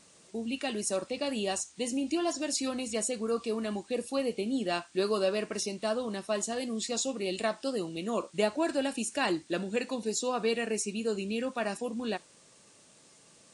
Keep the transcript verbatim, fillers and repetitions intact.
pública Luisa Ortega Díaz desmintió las versiones y aseguró que una mujer fue detenida luego de haber presentado una falsa denuncia sobre el rapto de un menor. De acuerdo a la fiscal, la mujer confesó haber recibido dinero para formular